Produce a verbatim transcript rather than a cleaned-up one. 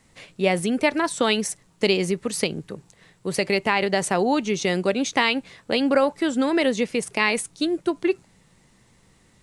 e as internações, treze por cento. O secretário da Saúde, Jean Gorenstein, lembrou que os números de fiscais quintuplicaram